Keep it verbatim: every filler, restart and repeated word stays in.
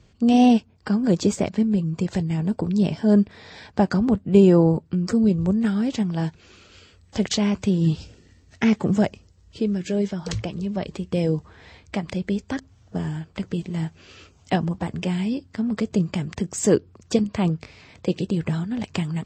nghe, có người chia sẻ với mình thì phần nào nó cũng nhẹ hơn. Và có một điều Phương Huyền muốn nói rằng là thực ra thì ai cũng vậy. Khi mà rơi vào hoàn cảnh như vậy thì đều cảm thấy bế tắc. Và đặc biệt là ở một bạn gái có một cái tình cảm thực sự chân thành thì cái điều đó nó lại càng nặng